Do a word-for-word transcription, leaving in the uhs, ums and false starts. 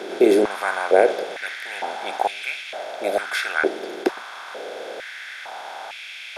és un venerat de plom i coure hidroxilat.